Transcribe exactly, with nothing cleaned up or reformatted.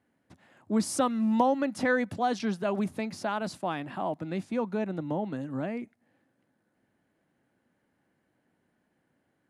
with some momentary pleasures that we think satisfy and help, and they feel good in the moment, right?